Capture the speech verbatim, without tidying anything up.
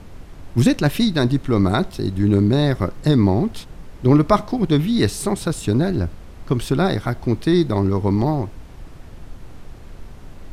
Vous êtes la fille d'un diplomate et d'une mère aimante dont le parcours de vie est sensationnel, comme cela est raconté dans le roman